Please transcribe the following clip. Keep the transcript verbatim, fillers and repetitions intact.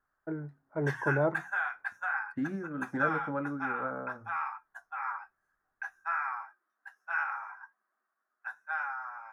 al, al escolar. Sí, al final es como algo que va...